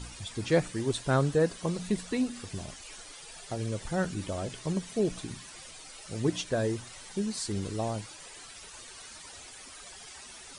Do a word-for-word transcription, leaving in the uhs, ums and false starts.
Mister Jeffrey was found dead on the fifteenth of March, having apparently died on the fourteenth, on which day he was seen alive.